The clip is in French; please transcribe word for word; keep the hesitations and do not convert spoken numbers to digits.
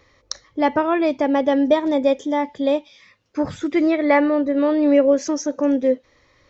La parole est à Madame Bernadette Laclais, pour soutenir l'amendement numéro cent cinquante-deux.